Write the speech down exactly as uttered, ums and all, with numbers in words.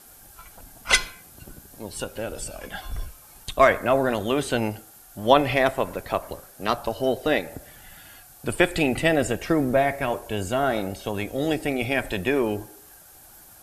We'll set that aside. All right, now we're going to loosen one half of the coupler, not the whole thing. The fifteen ten is a true back out design, so the only thing you have to do